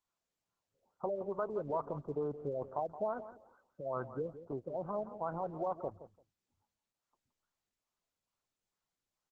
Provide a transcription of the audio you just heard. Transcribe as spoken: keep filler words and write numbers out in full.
Hello, everybody, and welcome today to our podcast. Our guest is Orhan. Orhan, welcome.